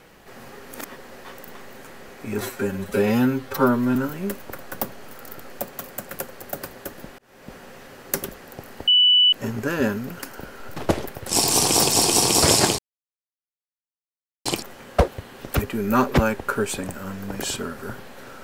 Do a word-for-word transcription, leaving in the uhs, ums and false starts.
You've been banned permanently. And then I do not like cursing on my server.